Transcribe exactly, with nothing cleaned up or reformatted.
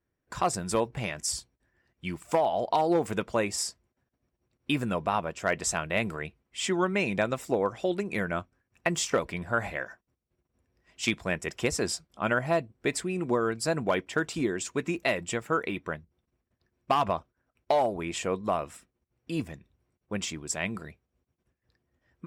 Cousin's old pants. You fall all over the place. Even though Baba tried to sound angry, she remained on the floor holding Irna and stroking her hair. She planted kisses on her head between words and wiped her tears with the edge of her apron. Baba always showed love, even when she was angry.